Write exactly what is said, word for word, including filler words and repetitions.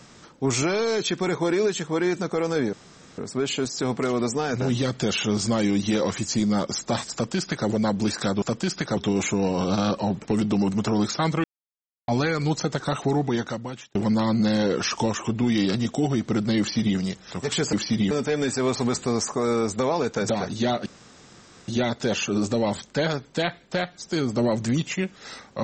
уже чи перехворіли, чи хворіють на коронавірус. Ви щось з цього приводу знаєте? Ну, я теж знаю, є офіційна статистика, вона близька до статистики, того, що е, повідомив Дмитро Олександрович. Але ну, це така хвороба, яка, бачите, вона не шкодує нікого, і перед нею всі рівні. Якщо це всі рівні. Таємниці, ви особисто здавали тести? Так, я, я теж здавав те, те, тести, здавав двічі.